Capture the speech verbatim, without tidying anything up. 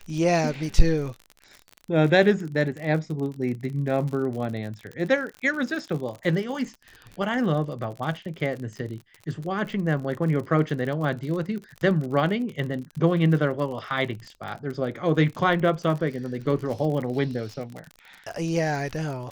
Yeah, me too. Uh, that is that is absolutely the number one answer. They're irresistible, and they always. What I love about watching a cat in the city is watching them, like when you approach and they don't want to deal with you, them running and then going into their little hiding spot. There's like, oh, they climbed up something and then they go through a hole in a window somewhere. Uh, yeah, I know.